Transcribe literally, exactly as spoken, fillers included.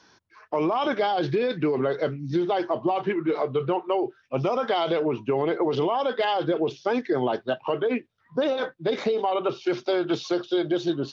A lot of guys did do it. Like, just like a lot of people don't know another guy that was doing it. It was a lot of guys that was thinking like that because they they have, they came out of the fifties, the sixties, and this is the